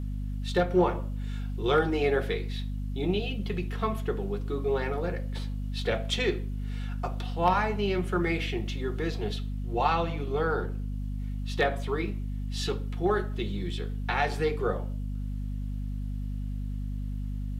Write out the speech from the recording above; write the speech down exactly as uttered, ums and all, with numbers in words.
Step one, learn the interface. You need to be comfortable with Google Analytics. Step two, apply the information to your business while you learn. Step three, support the user as they grow.